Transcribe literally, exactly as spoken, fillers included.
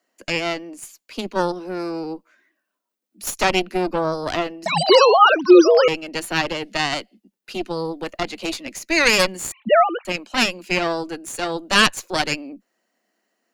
and people who studied Google and and decided that people with education experience, same playing field, and so that's flooding